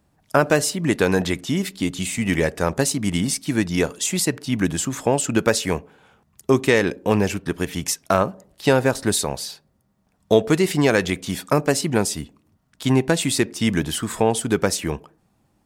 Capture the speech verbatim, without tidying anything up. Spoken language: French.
Impassible est un adjectif qui est issu du latin passibilis, qui veut dire susceptible de souffrance ou de passion, auquel on ajoute le préfixe « in » qui inverse le sens. On peut définir l'adjectif impassible ainsi, qui n'est pas susceptible de souffrance ou de passion.